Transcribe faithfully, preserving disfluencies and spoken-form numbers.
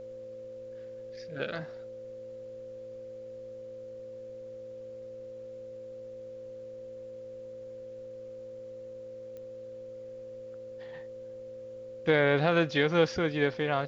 是。对，他的角色设计的非常